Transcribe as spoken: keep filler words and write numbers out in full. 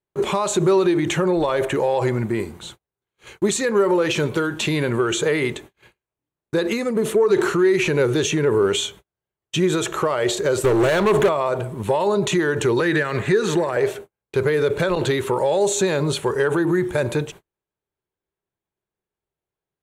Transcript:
the possibility of eternal life to all human beings. We see in Revelation thirteen and verse eight that even before the creation of this universe, Jesus Christ, as the Lamb of God, volunteered to lay down his life to pay the penalty for all sins for every repentant.